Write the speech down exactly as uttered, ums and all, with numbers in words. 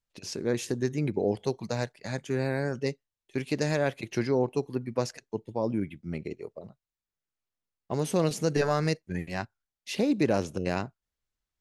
Ve işte dediğin gibi ortaokulda her, her çocuk herhalde Türkiye'de her erkek çocuğu ortaokulda bir basketbol topu alıyor gibime geliyor bana. Ama sonrasında devam etmiyor ya. Şey biraz da ya.